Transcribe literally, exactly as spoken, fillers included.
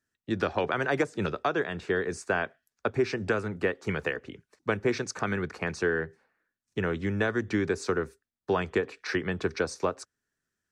the hope, I mean, I guess, you know, the other end here is that a patient doesn't get chemotherapy. When patients come in with cancer, you know, you never do this sort of blanket treatment of just let's